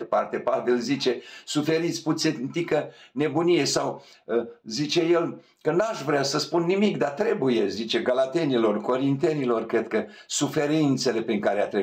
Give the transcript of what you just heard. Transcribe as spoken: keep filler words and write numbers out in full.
departe. Pavel zice, suferiți puțintică nebunie, sau zice el că n-aș vrea să spun nimic, dar trebuie, zice Galatenilor, Corintenilor, cred că, suferințele prin care a trecut.